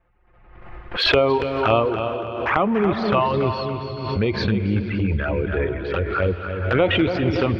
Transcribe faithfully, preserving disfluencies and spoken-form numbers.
So, uh, how many songs makes an E P nowadays? I've, I've, I've actually seen some